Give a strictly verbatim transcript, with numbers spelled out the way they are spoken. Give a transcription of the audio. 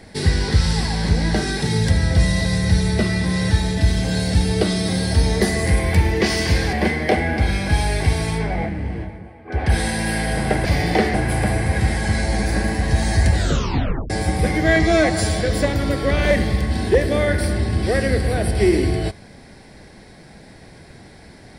Thank you very much. Next on the bride, Dave Marks, Ryder Klasky.